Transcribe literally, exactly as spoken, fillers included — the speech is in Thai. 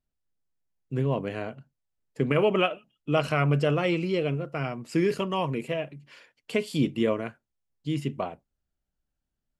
นึกออกไหมฮะถึงแม้ว่ามันราราคามันจะไล่เลี่ยกันก็ตามซื้อข้างนอกเนี่ยแค่แค่ขีดเดียวนะยี่สิบบาท